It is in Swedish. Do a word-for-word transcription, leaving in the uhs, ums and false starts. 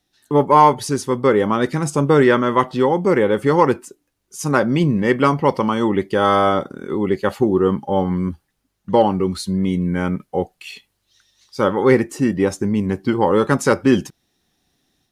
Ja, precis. Var börjar man? Det kan nästan börja med vart jag började. För jag har ett sånt där minne. Ibland pratar man i olika, olika forum om barndomsminnen och så här, vad är det tidigaste minnet du har? Jag kan inte säga att bil